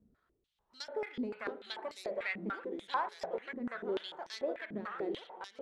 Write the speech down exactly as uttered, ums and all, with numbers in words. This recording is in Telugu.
మగర్ లేదా మగర్ సంక్రాంతి రాష్ట్ర ఉపఖండంలోని అనేక ప్రాంతాల్లో